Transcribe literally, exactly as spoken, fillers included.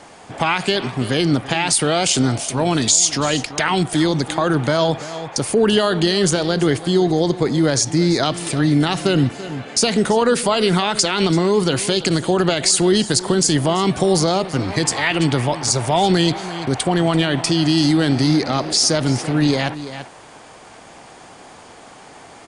pocket, evading the pass rush, and then throwing a strike downfield to Carter Bell. It's a forty-yard game that led to a field goal to put U S D up three nothing. Second quarter, Fighting Hawks on the move. They're faking the quarterback sweep as Quincy Vaughn pulls up and hits Adam Zavalny with a twenty-one yard T D. U N D up seven three at